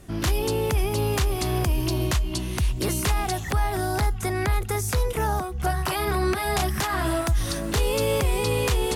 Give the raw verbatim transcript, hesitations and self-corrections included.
Y ese recuerdo de tenerte sin ropa que no me deja dormir.